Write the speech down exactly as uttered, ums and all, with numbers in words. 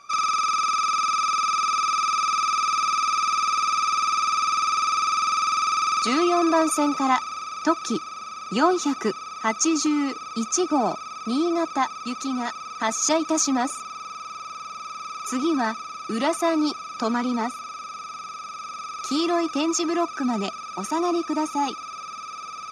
じゅうよんばん線からときよんひゃくはちじゅういちごう新潟行きが発車いたします。次は浦佐に止まります。黄色い点字ブロックまでお下がりください。